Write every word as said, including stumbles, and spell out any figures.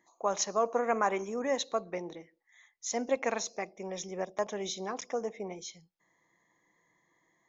Qualsevol programari lliure es pot vendre, sempre que respectin les llibertats originals que el defineixen.